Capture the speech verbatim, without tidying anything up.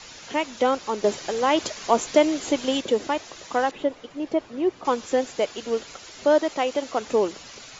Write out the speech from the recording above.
Crackdown on the elite, ostensibly to fight corruption, ignited new concerns that it would further tighten control.